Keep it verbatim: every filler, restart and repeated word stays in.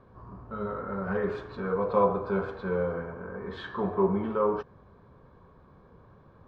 Uh, heeft uh, wat dat betreft uh, is compromisloos.